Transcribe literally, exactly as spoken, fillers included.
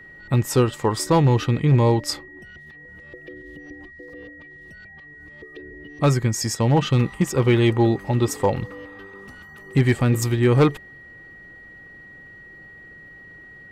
and search for slow motion in modes. As you can see, slow motion is available on this phone. If you find this video helpful,